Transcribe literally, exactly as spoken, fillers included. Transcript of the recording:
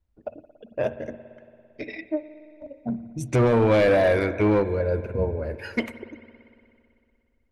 Estuvo buena, eso, estuvo buena, estuvo buena.